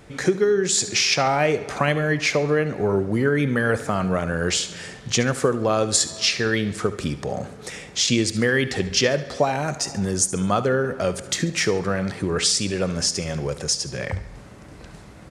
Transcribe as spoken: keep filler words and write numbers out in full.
Cougars shy primary children or weary marathon runners, Jennifer loves cheering for people. She is married to Jed Platt and is the mother of two children who are seated on the stand with us today.